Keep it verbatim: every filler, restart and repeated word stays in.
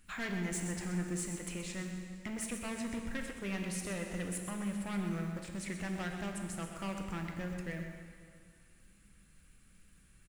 Heartiness in the tone of this invitation, and Mister Balderby perfectly understood that it was only a formula which Mister Dunbar felt himself called upon to go through.